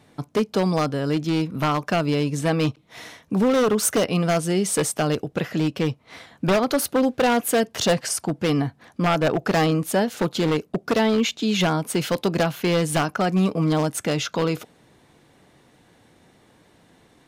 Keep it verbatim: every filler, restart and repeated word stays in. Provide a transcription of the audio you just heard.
A tyto mladé lidi válka v jejich zemi. Kvůli ruské invazi se stali uprchlíky. Byla to spolupráce třech skupin. Mladé Ukrajince fotili ukrajinští žáci fotografie základní umělecké školy v